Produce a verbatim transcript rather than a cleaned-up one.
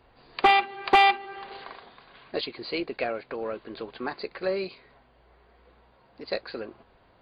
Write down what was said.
As you can see, the garage door opens automatically. It's excellent.